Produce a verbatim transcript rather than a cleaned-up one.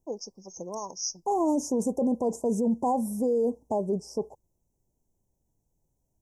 O que você não acha? Acho. Você também pode fazer um pavê, pavê de chocolate.